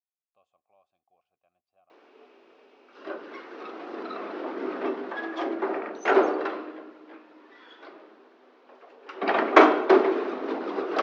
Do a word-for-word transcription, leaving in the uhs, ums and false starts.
Tuossa on closing kurssit ja nyt seuraavaksi.